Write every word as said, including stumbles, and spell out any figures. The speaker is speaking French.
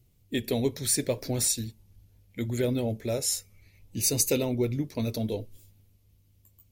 Étant repoussé par Poincy, le gouverneur en place, il s'installa en Guadeloupe en attendant.